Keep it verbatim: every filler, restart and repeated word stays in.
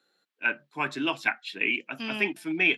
uh, quite a lot, actually. I, mm. I think for me,